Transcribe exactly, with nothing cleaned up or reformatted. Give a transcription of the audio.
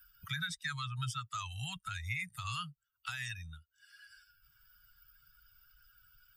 Ο Κλήρας και έβαζε μέσα τα ο, τα ι, τα α, αέρινα.